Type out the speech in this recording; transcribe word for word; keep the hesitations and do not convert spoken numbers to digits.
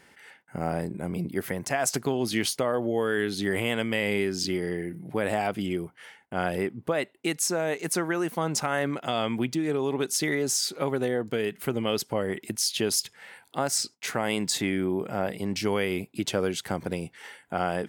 Uh, I mean, your fantasticals, your Star Wars, your animes, your what have you. Uh, but it's uh, it's a really fun time. Um, we do get a little bit serious over there, but for the most part, it's just us trying to uh, enjoy each other's company. Uh,